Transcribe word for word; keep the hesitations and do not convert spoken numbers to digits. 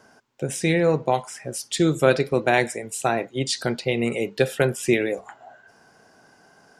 The cereal box has two vertical bags inside, each containing a different cereal.